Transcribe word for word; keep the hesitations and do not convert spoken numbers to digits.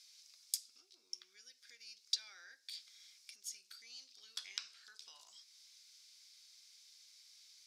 Ooh, really pretty dark. You can see green, blue, and purple.